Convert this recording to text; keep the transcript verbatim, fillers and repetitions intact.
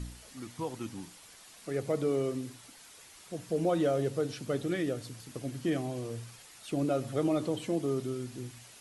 le port de douze. Il n'y a pas de... Pour moi, il y a, il y a pas... je ne suis pas étonné, il y a... c'est pas compliqué. Hein. Si on a vraiment l'intention de, de, de,